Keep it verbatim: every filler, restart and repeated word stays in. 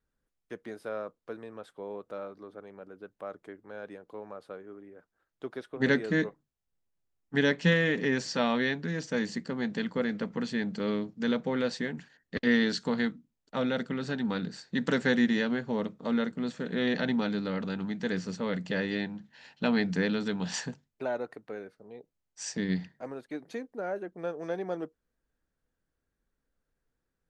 ¿Qué piensa, pues, mis mascotas, los animales del parque? Me darían como más sabiduría. ¿Tú qué Mira escogerías, que, bro? mira que estaba viendo y estadísticamente el cuarenta por ciento de la población eh, escoge hablar con los animales y preferiría mejor hablar con los eh, animales, la verdad, no me interesa saber qué hay en la mente de los demás. Claro que puedes. A mí, Sí, a menos que, sí, nada, yo- una- un animal me